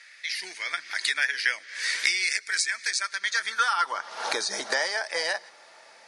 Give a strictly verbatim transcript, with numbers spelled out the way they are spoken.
Tem chuva, né, aqui na região, e representa exatamente a vinda da água. Quer dizer, a ideia é